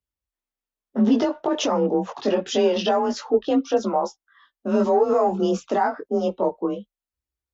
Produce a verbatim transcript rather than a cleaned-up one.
Widok pociągów, które przejeżdżały z hukiem przez most, wywoływał w niej strach i niepokój.